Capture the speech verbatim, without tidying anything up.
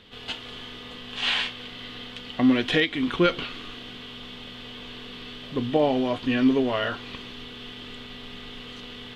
I'm going to take and clip the ball off the end of the wire.